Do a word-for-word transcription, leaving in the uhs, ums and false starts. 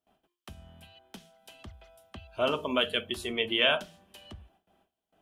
Halo pembaca P C Media,